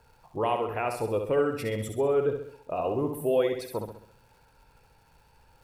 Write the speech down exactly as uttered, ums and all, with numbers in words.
Robert Hassel the third, James Wood, uh, Luke Voigt from